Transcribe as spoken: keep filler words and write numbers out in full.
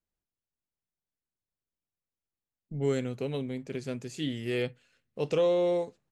Bueno, Tomás, muy interesante. Sí, eh, otro.